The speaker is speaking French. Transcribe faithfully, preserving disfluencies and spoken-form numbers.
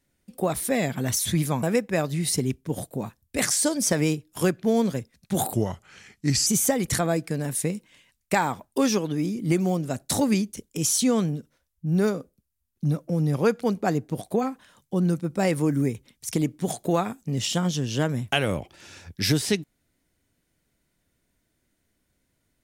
Quoi faire à la suivante? On avait perdu, c'est les pourquoi. Personne ne savait répondre pourquoi. Et c'est ça le travail qu'on a fait, car aujourd'hui, le monde va trop vite et si on ne, ne, on ne répond pas les pourquoi, on ne peut pas évoluer. Parce que les pourquoi ne changent jamais. Alors, je sais que